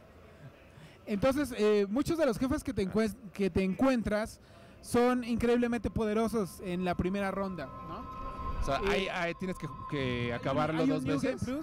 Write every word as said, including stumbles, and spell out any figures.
Entonces, eh, muchos de los jefes que te, que te encuentras son increíblemente poderosos en la primera ronda, ¿no? O sea, eh, hay, hay, tienes que, que acabarlo dos veces.